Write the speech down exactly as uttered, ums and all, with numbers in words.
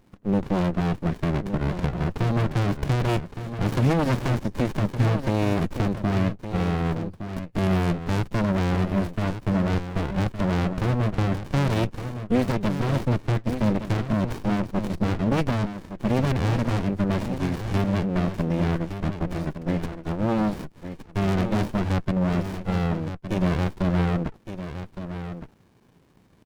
look like that's my favorite character. I told my friend Peter, and so he was a constitutional therapy at some point, um, and that's been around, and that's been around, that's around. I told my friend Peter, usually developing a practice on the capital itself, which is not illegal, but even add about information that you didn't know from the art of stuff, which is a breach of the rules. And I guess what happened was, um, you know, after around, you know, after around,